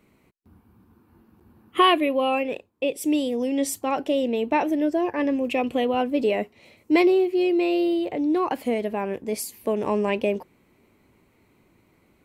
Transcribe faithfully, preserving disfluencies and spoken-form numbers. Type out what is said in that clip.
Hi everyone, it's me, Lunaspark Gaming, back with another Animal Jam Play Wild video. Many of you may not have heard of this fun online game